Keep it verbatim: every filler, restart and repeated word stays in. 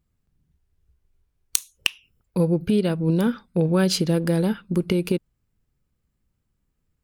Obupiira buna obwa kiragala buteekeddwa